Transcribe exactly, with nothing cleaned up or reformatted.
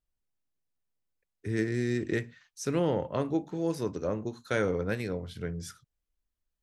えー、え、その暗黒放送とか暗黒会話は何が面白いんですか？